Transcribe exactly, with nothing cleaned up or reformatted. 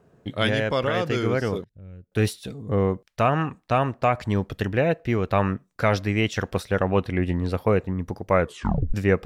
Они я порадуются. Про это и говорю. То есть там, там так не употребляют пиво, там каждый вечер после работы люди не заходят и не покупают две